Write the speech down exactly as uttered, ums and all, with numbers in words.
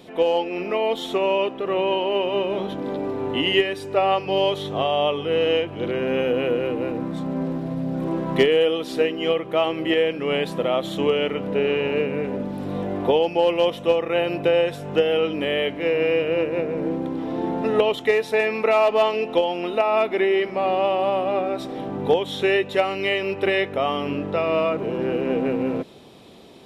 con nosotros y estamos alegres. Que el Señor cambie nuestra suerte como los torrentes del Negev. Los que sembraban con lágrimas cosechan entre cantares.